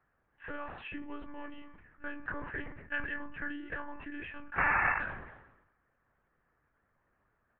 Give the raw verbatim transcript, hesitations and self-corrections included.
First she was moaning, then coughing, and eventually her ventilation.